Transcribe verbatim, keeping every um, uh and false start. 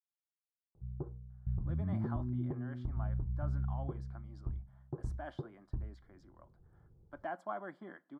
Living a healthy and nourishing life doesn't always come easily, especially in today's crazy world. But that's why we're here, doing